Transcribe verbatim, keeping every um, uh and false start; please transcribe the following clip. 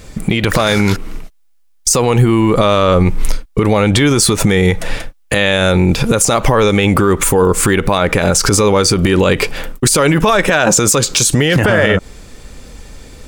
need to find someone who um, would want to do this with me. And that's not part of the main group for Free to Podcast, because otherwise it would be like, we start a new podcast. And it's like just me and Faye.